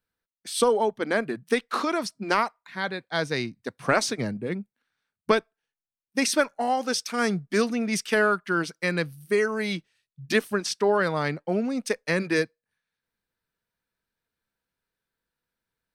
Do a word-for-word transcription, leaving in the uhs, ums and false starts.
so open-ended. They could have not had it as a depressing ending, but they spent all this time building these characters and a very different storyline only to end it